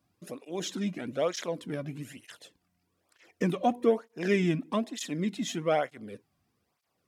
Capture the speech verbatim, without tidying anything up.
van Oostenrijk en Duitsland werden gevierd. In de optocht reed een antisemitische wagen met